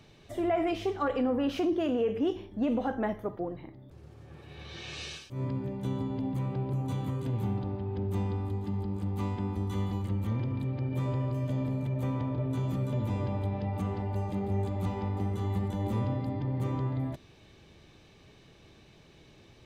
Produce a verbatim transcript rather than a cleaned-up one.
Industrialisation और innovation के लिए भी ये बहुत महत्वपूर्ण है।